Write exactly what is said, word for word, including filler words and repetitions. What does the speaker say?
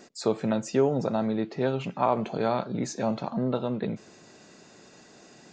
Zur Finanzierung seiner militärischen Abenteuer ließ er unter anderem den